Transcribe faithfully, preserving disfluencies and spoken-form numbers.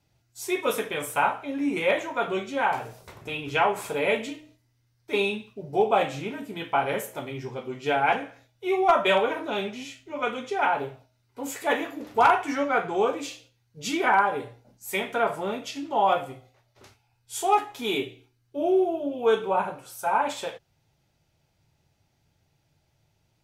Se você pensar, ele é jogador de área. Tem já o Fred, tem o Bobadilla, que me parece também jogador de área, e o Abel Hernandes, jogador de área. Então ficaria com quatro jogadores de área, centroavante nove. Só que o Eduardo Sacha